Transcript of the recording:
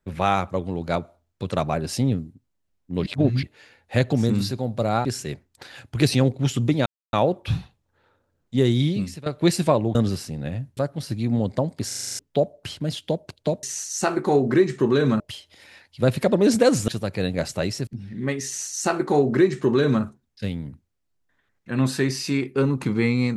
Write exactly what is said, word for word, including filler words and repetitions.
vá para algum lugar pro trabalho assim, notebook, Uhum. recomendo você Sim, comprar P C. Porque assim, é um custo bem alto, e aí sim. você vai com esse valor, anos assim, né? Vai conseguir montar um P C top, mas top, top, Sabe qual o grande problema? que vai ficar pelo menos dez anos que você tá querendo gastar. Aí você, Mas sabe qual o grande problema? sim, Eu não sei se ano que vem